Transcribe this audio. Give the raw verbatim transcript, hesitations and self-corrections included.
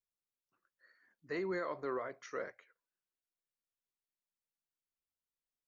They were on the right track.